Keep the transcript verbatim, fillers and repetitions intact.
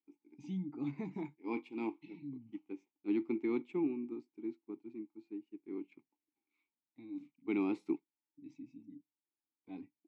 Cinco. Ocho, no, no, poquitas. No, yo conté ocho, un, dos, tres, cuatro, cinco, seis, siete, ocho. Eh, Bueno, vas tú. Sí, sí, sí, sí. Dale.